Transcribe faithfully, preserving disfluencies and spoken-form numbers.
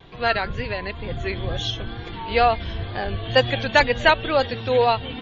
vairāk dzīvē nepiedzīvošu. Jo tad, kad tu tagad saproti to